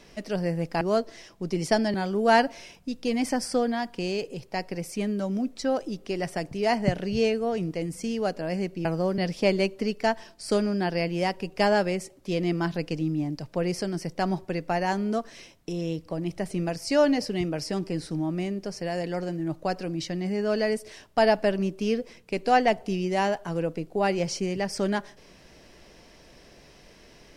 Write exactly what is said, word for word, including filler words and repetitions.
metros desde Calbot, utilizando en el lugar, y que en esa zona que está creciendo mucho y que las actividades de riego intensivo a través de perdón, energía eléctrica son una realidad que cada vez tiene más requerimientos. Por eso nos estamos preparando eh, con estas inversiones, una inversión que en su momento será del orden de unos cuatro millones de dólares, para permitir que toda la actividad agropecuaria allí de la zona